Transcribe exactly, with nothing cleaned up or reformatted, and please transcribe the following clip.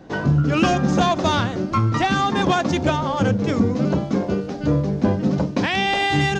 You look so fine, tell me what you gonna do. And